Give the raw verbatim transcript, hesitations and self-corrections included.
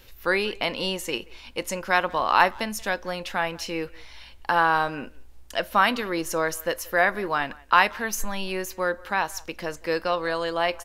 free and easy. It's incredible. I've been struggling trying to um, find a resource that's for everyone. I personally use WordPress because Google really likes